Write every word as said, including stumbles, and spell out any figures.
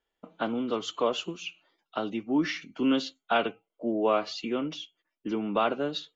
en un dels cossos el dibuix d'unes arcuacions llombardes